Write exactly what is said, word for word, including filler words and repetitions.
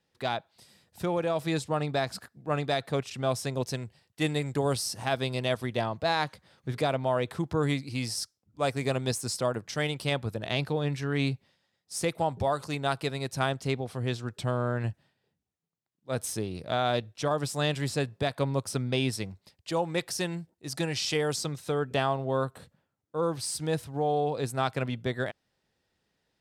Got Philadelphia's running backs, running back coach Jamel Singleton didn't endorse having an every down back. We've got Amari Cooper. He, he's likely going to miss the start of training camp with an ankle injury. Saquon Barkley not giving a timetable for his return. Let's see. Uh, Jarvis Landry said Beckham looks amazing. Joe Mixon is going to share some third down work. Irv Smith role is not going to be bigger.